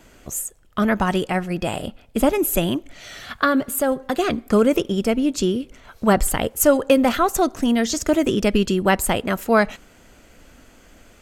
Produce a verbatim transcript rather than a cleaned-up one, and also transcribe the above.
on our body every day. Is that insane? Um, so again, go to the E W G website. So in the household cleaners, just go to the E W G website. Now for